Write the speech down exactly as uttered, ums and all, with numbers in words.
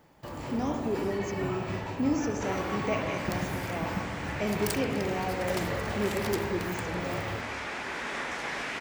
North Woodlands Way, New Society Backpackers Hotel, and Bukit Merah Neighbourhood Police Centre.